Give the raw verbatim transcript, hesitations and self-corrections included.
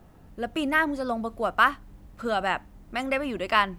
แล้วปีหน้ามึงจะลงประกวดปะเผื่อแบบแม่งได้ไปอยู่ด้วยกัน